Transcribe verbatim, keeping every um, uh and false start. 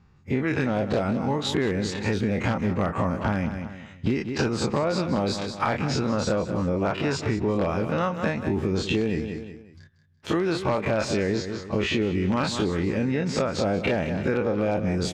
Everything I have done or experienced has been accompanied by chronic pain. Yet, to the surprise of most, I consider myself one of the luckiest people alive, and I'm thankful for this journey. Through this podcast series, I'll share with you my story and the insights I have gained that have allowed me this